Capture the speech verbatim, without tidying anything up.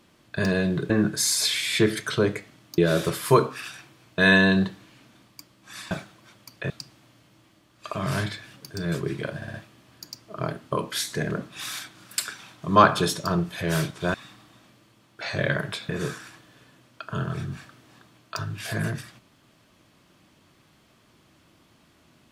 and then shift click yeah, the foot and alright, there we go. Alright, oops, damn it. I might just unparent that. Parent, hit it. Um, unparent.